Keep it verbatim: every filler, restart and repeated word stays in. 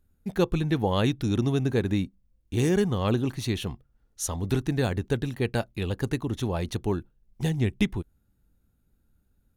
ഈ കപ്പലിന്റെ വായു തീർന്നുവെന്ന് കരുതി ഏറെ നാളുകൾക്ക് ശേഷം സമുദ്രത്തിന്റെ അടിത്തട്ടിൽ കേട്ട ഇളക്കത്തെക്കുറിച്ച് വായിച്ചപ്പോൾ ഞാൻ ഞെട്ടിപ്പോയി.